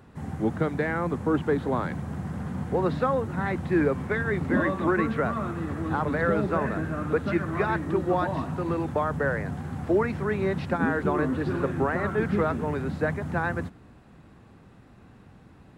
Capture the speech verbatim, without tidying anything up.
will come down the first base line. Well, the Solheim two, a very, very well, pretty truck out of Arizona. But you've got to watch the little Barbarian. forty-three inch tires on it. This is a brand new truck, only the second time it's